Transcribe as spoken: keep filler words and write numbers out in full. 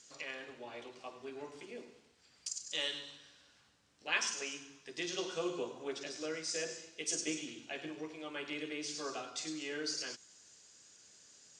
and why it'll probably work for you. And lastly, the digital code book, which, as Larry said, it's a biggie. I've been working on my database for about two years, and I'm